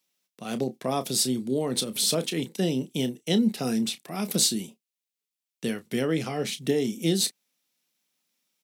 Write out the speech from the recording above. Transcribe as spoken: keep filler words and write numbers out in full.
Bible prophecy warns of such a thing in end times prophecy. Their very harsh day is